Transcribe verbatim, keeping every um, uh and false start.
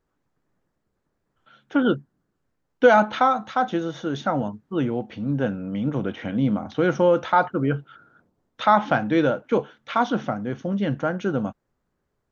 就是对啊，他他其实是向往自由、平等、民主的权利嘛，所以说他特别他反对的就他是反对封建专制的嘛。